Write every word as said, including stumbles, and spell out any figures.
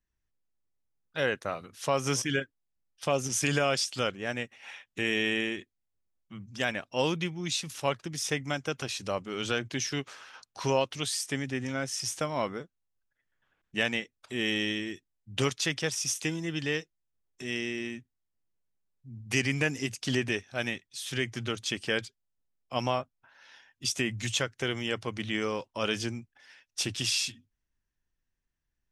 Evet abi. Fazlasıyla fazlasıyla açtılar. Yani e, yani Audi bu işi farklı bir segmente taşıdı abi. Özellikle şu Quattro sistemi dediğimiz sistem abi. Yani e, dört çeker sistemini bile e, derinden etkiledi. Hani sürekli dört çeker ama işte güç aktarımı yapabiliyor. Aracın çekiş